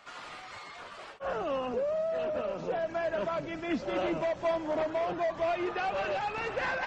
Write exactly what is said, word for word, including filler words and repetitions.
شمال باقي بيشتي بابام برمونغو بايدا ولا